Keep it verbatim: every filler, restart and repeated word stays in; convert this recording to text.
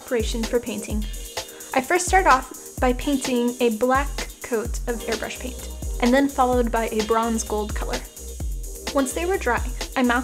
preparation for painting. I first start off by painting a black coat of airbrush paint, and then followed by a bronze gold color. Once they were dry, I mounted